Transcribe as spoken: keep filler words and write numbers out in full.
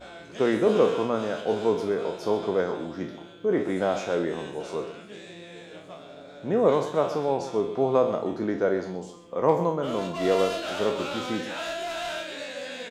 ktorý dobro konania odvodzuje od celkového úžitku, ktorý prinášajú jeho dôsledky. Mill rozpracoval svoj pohľad na utilitarizmus v rovnomennom diele z roku tisíc